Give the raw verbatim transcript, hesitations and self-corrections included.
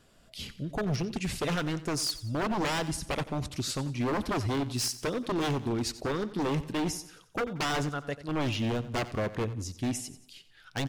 um conjunto de ferramentas modulares para a construção de outras redes, tanto Layer dois quanto Layer três, com base na tecnologia da própria Z K Sync. A